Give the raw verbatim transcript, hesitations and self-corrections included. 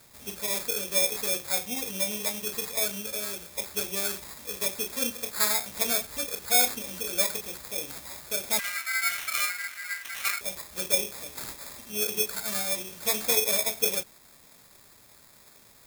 because uh, there is a taboo in many languages on uh, of the word uh, that you couldn't a car, cannot put a person into a locative case. So it's not the date case. You, you, uh, you can say uh, of the word